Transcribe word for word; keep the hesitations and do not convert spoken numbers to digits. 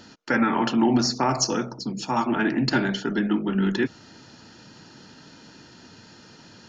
Wenn ein autonomes Fahrzeug zum Fahren eine Internetverbindung benötigt